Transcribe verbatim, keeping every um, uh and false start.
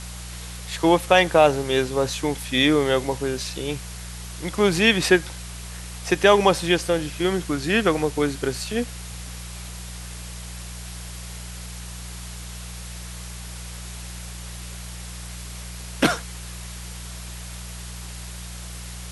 Acho que eu vou ficar em casa mesmo, vou assistir um filme, alguma coisa assim. Inclusive, você você tem alguma sugestão de filme, inclusive, alguma coisa pra assistir?